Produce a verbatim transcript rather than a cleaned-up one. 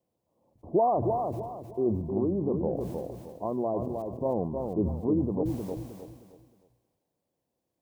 Plus, is breathable, unlike foam. It's breathable.